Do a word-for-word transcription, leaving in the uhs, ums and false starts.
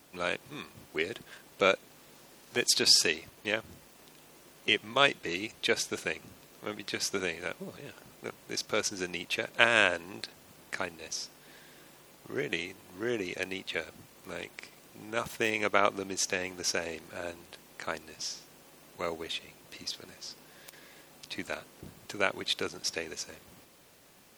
Like, hmm, weird. But let's just see, yeah? It might be just the thing. It might be just the thing. That, oh, yeah, look, this person's a Nietzsche and kindness. Really, really a Nietzsche. Like, nothing about them is staying the same. And kindness, well-wishing, peacefulness. To that. To that which doesn't stay the same.